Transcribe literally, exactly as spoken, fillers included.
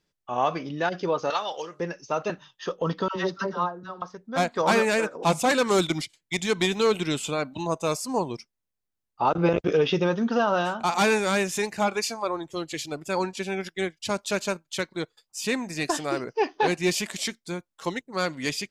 Abi illaki basar ama onu ben zaten şu on iki on üç yaşındaki halinden bahsetmiyorum Hayır, ki. Onu, hayır, hayır. o- Hatayla mı öldürmüş? Gidiyor birini öldürüyorsun abi. Bunun hatası mı olur? Abi ben öyle şey demedim ki sana ya. A- Aynen, hayır. Senin kardeşin var on iki on üç yaşında. Bir tane on üç yaşında çocuk geliyor, çat çat çat bıçaklıyor. Şey mi diyeceksin abi? Evet, yaşı küçüktü. Komik mi abi? Yaşı